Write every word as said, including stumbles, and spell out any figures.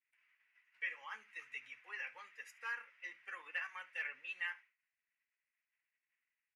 Pero antes de que pueda contestar, el programa termina.